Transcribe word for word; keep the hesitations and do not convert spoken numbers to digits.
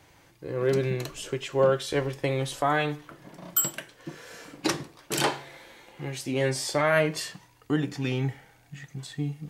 The ribbon switch works, everything is fine. Here's the inside, really clean, as you can see.